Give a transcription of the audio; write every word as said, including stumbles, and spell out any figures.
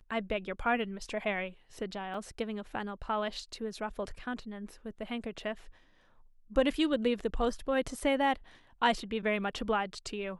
"I beg your pardon, Mister Harry," said Giles, giving a final polish to his ruffled countenance with the handkerchief, "but if you would leave the postboy to say that, I should be very much obliged to you."